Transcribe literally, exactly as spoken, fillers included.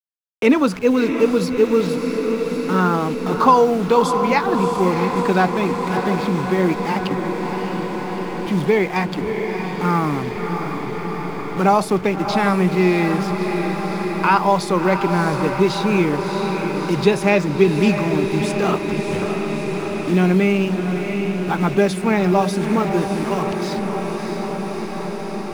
And it was it was it was it was um, a cold dose of reality for me, because I think I think she was very accurate. She was very accurate. Um, but I also think the challenge is, I also recognize that this year it just hasn't been me going through stuff. You know what I mean? Like my best friend lost his mother in August.